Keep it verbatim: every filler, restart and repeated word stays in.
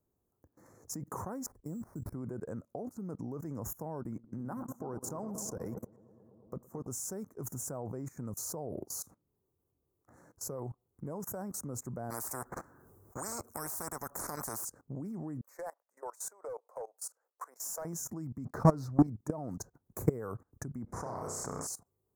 See, Christ instituted an ultimate living authority not for its own sake, but for the sake of the salvation of souls. So, no thanks, Mister Bannister. We are Sedevacantists. We reject your pseudo-popes precisely because we don't care to be Protestants.